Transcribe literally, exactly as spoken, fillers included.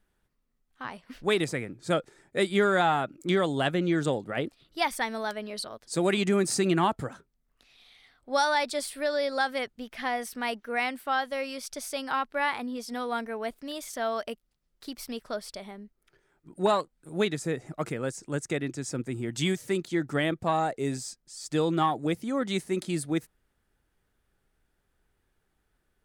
Hi. Wait a second. So uh, you're uh, you're eleven years old, right? Yes, I'm eleven years old. So what are you doing singing opera? Well, I just really love it because my grandfather used to sing opera, and he's no longer with me, so it keeps me close to him. Well, wait a second. Okay, let's let's get into something here. Do you think your grandpa is still not with you, or do you think he's with